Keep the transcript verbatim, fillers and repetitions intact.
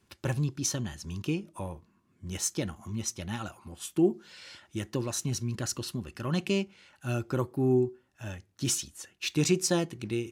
první písemné zmínky o městě, no o městě ne, ale o mostu. Je to vlastně zmínka z Kosmovy kroniky k roku tisíc čtyřicet, kdy